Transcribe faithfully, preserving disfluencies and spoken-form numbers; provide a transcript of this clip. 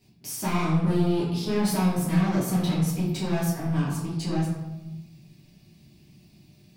song. We hear songs now that sometimes speak to us or not speak to us.